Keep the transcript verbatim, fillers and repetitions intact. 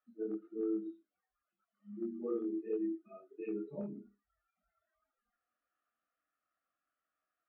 that occurs before the day, uh, the day of atonement.